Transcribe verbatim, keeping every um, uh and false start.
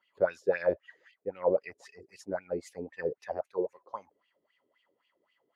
because uh, you know it's it's not a nice thing to, to have to overcome.